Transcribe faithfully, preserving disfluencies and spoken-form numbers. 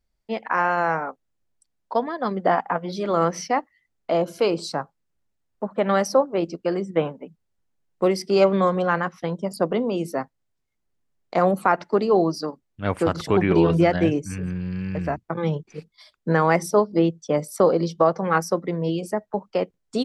A, como é o nome da a vigilância é, fecha, porque não é sorvete o que eles vendem. Por isso que é o nome lá na frente é sobremesa. É um fato curioso É um que eu fato descobri um curioso, dia né? desses. Hum, Exatamente. Não é sorvete, é so... eles botam lá sobremesa porque é